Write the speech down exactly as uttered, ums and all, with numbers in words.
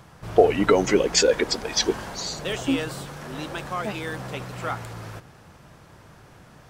Boy, you're going through like circuits, basically. There she is. We leave my car here, take the truck.